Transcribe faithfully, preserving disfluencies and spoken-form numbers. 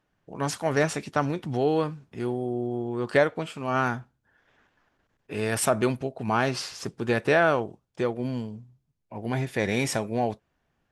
Nossa conversa aqui tá muito boa. Eu, eu quero continuar, é, saber um pouco mais. Se puder até ter algum, alguma referência, algum autor